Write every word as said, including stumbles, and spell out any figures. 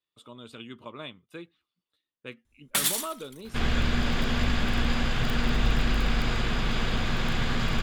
parce qu'on a un sérieux problème. Tu sais, fait qu'à un moment donné, c'est...